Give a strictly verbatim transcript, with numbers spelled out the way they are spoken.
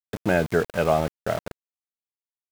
manager at Onyx Graphics.